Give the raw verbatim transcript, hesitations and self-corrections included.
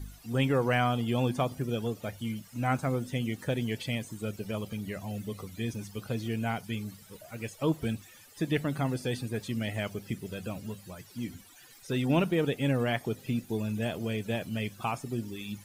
linger around and you only talk to people that look like you, nine times out of ten, you're cutting your chances of developing your own book of business because you're not being, I guess, open to different conversations that you may have with people that don't look like you. So you want to be able to interact with people in that way that may possibly lead